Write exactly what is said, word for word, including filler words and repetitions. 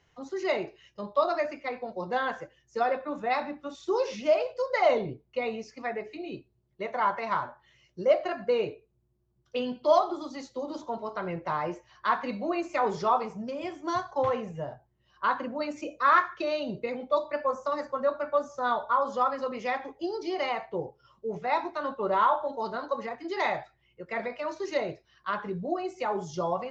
É um sujeito. Então, toda vez que cair concordância, você olha para o verbo e para o sujeito dele, que é isso que vai definir. Letra A está errada. Letra B. Em todos os estudos comportamentais, atribuem-se aos jovens mesma coisa. Atribuem-se a quem? Perguntou com preposição, respondeu com preposição. Aos jovens, objeto indireto. O verbo está no plural, concordando com o objeto indireto. Eu quero ver quem é o sujeito. Atribuem-se aos jovens